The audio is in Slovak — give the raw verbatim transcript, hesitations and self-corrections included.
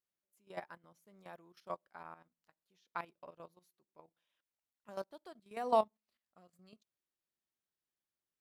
a nosenia rúšok a taktiež aj o rozostupov. E, Toto dielo e, zničí